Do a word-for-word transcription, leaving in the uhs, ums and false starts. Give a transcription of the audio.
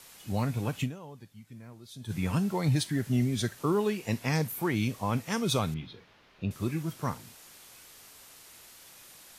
wanted to let you know that you can now listen to the ongoing history of new music early and ad-free on Amazon Music, included with Prime.